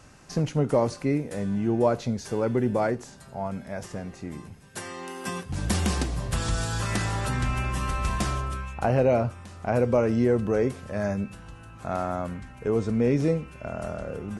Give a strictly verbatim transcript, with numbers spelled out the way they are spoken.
I'm Chmerkovskiy, and you're watching Celebrity Bites on S N T V. I had a I had about a year break, and um, it was amazing. Uh,